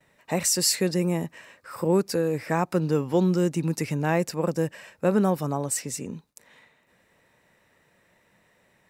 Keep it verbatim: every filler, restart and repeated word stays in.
Hersenschuddingen, grote, gapende wonden die moeten genaaid worden. We hebben al van alles gezien.